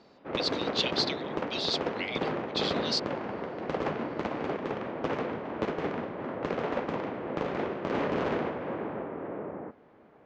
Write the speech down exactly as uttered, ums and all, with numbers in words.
It's called Jumpstart Your Business Brain, which is listen.